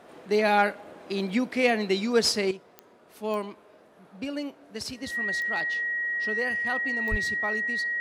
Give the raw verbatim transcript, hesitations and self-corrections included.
They are in U K and in the U S A for building the cities from scratch. So they are helping the municipalities